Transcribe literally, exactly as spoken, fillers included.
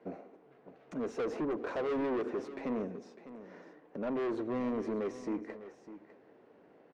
And it says, he will cover you with his pinions, and under his wings you may seek